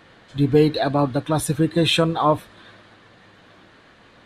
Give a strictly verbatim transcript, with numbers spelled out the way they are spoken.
Debate about the classification of